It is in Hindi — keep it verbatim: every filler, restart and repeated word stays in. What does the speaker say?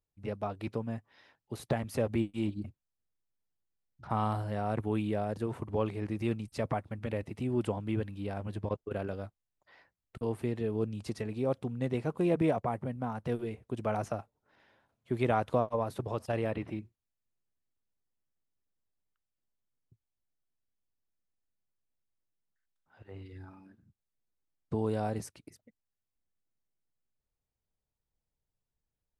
दिया बाकी तो मैं उस टाइम से अभी ये- हाँ यार वही यार जो फुटबॉल खेलती थी वो नीचे अपार्टमेंट में रहती थी, वो जॉम्बी बन गई यार, मुझे बहुत बुरा लगा। तो फिर वो नीचे चली गई। और तुमने देखा कोई अभी अपार्टमेंट में आते हुए कुछ बड़ा सा? क्योंकि रात को आवाज़ तो बहुत सारी आ रही थी। अरे यार, तो यार इसकी इस